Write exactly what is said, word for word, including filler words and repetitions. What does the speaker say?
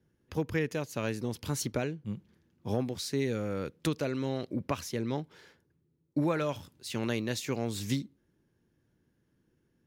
propriétaire de sa résidence principale, mmh. remboursé euh, totalement ou partiellement, ou alors si on a une assurance vie,